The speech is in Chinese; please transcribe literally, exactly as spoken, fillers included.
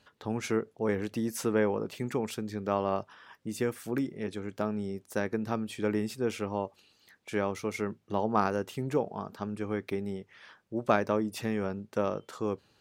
同时我也是第一次为我的听众申请到了一些福利，也就是当你在跟他们取得联系的时候，只要说是老马的听众啊，他们就会给你五百到一千元的特